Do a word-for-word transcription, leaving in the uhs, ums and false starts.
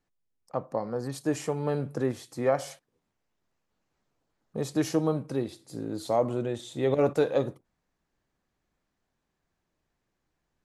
Ah pá, mas isto deixou-me mesmo triste. E acho que isto deixou-me mesmo triste, sabes, Eunice? E agora te-